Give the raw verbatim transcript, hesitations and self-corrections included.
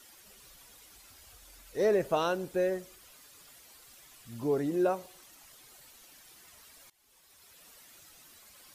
elefante, gorilla,